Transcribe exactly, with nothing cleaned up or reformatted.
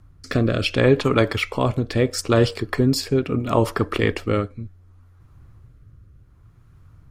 kann der erstellte oder gesprochene Text leicht gekünstelt und aufgebläht wirken.